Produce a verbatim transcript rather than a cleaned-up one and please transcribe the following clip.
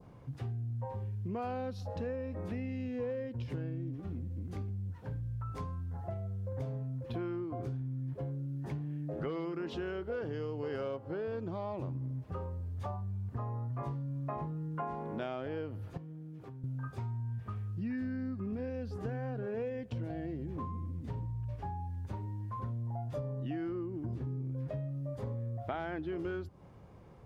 Must take the A train to go to Sugar Hill way up in Harlem. Now if you miss that A train, you find you missed